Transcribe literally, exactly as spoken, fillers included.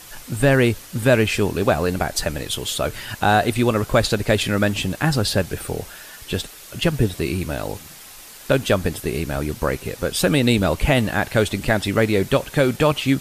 very, very shortly, well, in about ten minutes or so. Uh, if you want to request dedication or a mention, as I said before, just jump into the email. Don't jump into the email, you'll break it. But send me an email, ken at coasting county radio dot co dot uk.